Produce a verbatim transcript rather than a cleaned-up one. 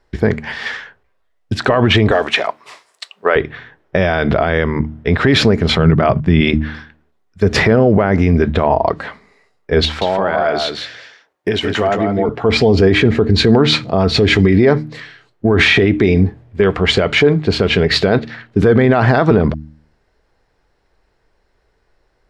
you think? It's garbage in, garbage out, right? And I am increasingly concerned about the the tail wagging the dog as far as, as is we're driving, driving more personalization for consumers on social media. We're shaping their perception to such an extent that they may not have an empathy.